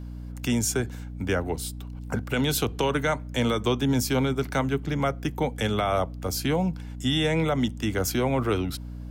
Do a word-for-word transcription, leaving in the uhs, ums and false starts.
quince de agosto. El premio se otorga en las dos dimensiones del cambio climático, en la adaptación y en la mitigación o reducción